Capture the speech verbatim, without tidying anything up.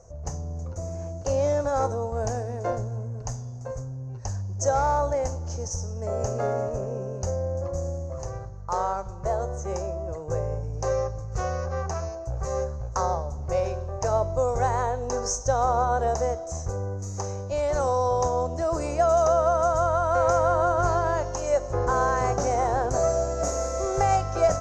In other words, darling, kiss me, are melting away. I'll make a brand new start of it in old New York if I can make it